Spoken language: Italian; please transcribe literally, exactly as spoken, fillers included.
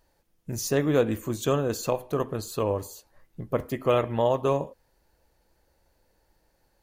In seguito alla diffusione del software open source, in particolar modo